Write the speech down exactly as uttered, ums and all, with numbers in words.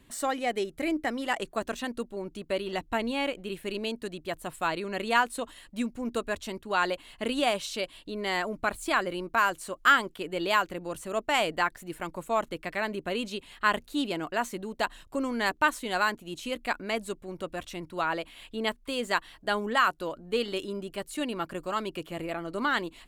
Soglia dei trentamilaquattrocento punti per il paniere di riferimento di Piazza Affari, un rialzo di un punto percentuale. Riesce in un parziale rimpalzo anche delle altre borse europee. DAX di Francoforte e CAC di Parigi archiviano la seduta con un passo in avanti di circa mezzo punto percentuale, in attesa da un lato delle indicazioni macroeconomiche che arriveranno domani,